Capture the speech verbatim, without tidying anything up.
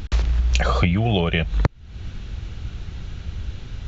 хью лори